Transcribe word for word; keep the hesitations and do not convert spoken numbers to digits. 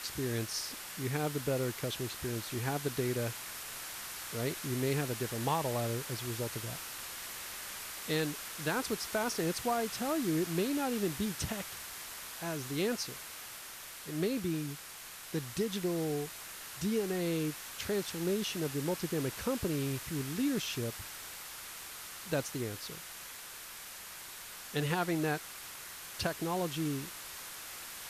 experience, you have the better customer experience, you have the data, right? You may have a different model out of, as a result of that. And that's what's fascinating. That's why I tell you, it may not even be tech as the answer. It may be the digital D N A transformation of your multifamily company through leadership. That's the answer. And having that technology